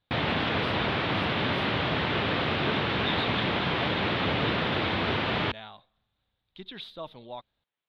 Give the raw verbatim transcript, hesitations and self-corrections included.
Now, get yourself and walk.